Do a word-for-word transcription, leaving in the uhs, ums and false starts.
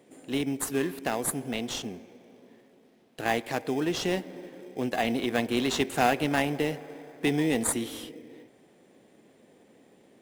leben zwölftausend Menschen, drei katholische und eine evangelische Pfarrgemeinde bemühen sich,